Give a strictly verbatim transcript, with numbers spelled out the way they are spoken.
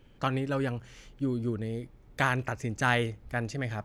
ตอนนี้เรายังอยู่อยู่ในการตัดสินใจกันใช่ไหมครับ